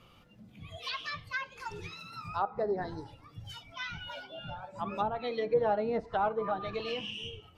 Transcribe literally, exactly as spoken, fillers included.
आप क्या दिखाएंगी? हम हमारा कहीं लेके जा रही हैं स्टार दिखाने के लिए।